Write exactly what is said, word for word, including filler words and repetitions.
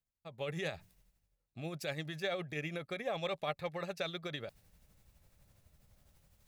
ବଢ଼ିଆ! ମୁଁ ଚାହିଁବି ଯେ ଆଉ ଡେରି ନକରି ଆମର ପାଠପଢ଼ା ଚାଲୁ କରିବା।